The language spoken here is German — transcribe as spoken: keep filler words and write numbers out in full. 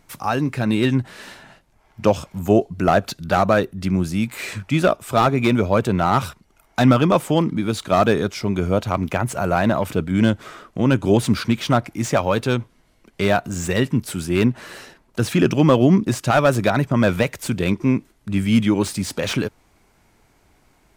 allen Kanälen. Doch wo bleibt dabei die Musik? Dieser Frage gehen wir heute nach. Ein Marimbaphon, wie wir es gerade jetzt schon gehört haben, ganz alleine auf der Bühne, ohne großem Schnickschnack, ist ja heute eher selten zu sehen. Das viele Drumherum ist teilweise gar nicht mal mehr wegzudenken. Die Videos, die Special